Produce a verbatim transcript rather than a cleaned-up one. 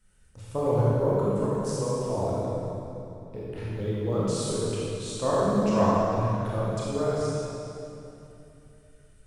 The funnel had broken from its slow falling. It had made one swift, startling drop and had come to rest.